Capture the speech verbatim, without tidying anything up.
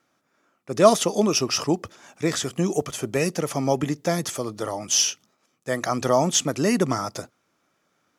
De Delftse onderzoeksgroep richt zich nu op het verbeteren van mobiliteit van de drones. Denk aan drones met ledematen.